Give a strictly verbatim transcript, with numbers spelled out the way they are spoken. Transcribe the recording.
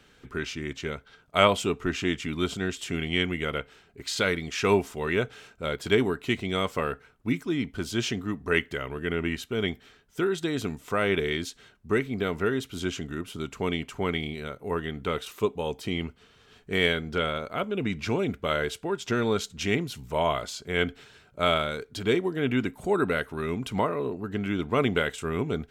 Appreciate you. I also appreciate you listeners tuning in. We got an exciting show for you. Uh, today we're kicking off our weekly position group breakdown. We're going to be spending Thursdays and Fridays breaking down various position groups of the twenty twenty uh, Oregon Ducks football team. And uh, I'm going to be joined by sports journalist James Voss. And uh, today we're going to do the quarterback room. Tomorrow we're going to do the running backs room. And